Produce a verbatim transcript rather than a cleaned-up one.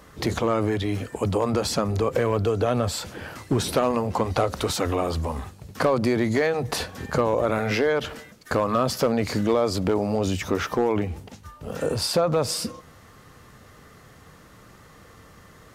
Ti klaviri od onda sam do, evo do danas u stalnom kontaktu sa glazbom. Kao dirigent, kao aranžer, kao nastavnik glazbe u muzičkoj školi. Sada